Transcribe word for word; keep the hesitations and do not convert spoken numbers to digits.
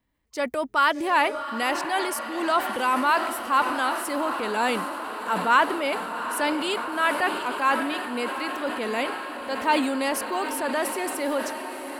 Chattopadhyay national school of ड्रामाक स्थापना सेहो कयलनि आ बादमे सङ्गीत नाटक अकादमीक नेतृत्व कयलनि तथा यूनेस्कोक सदस्य सेहो छथि।